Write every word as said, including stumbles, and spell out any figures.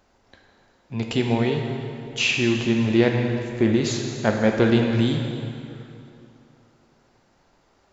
Nicky Muir, Chew Ghim Lian Phyllis, and Madeleine Lee.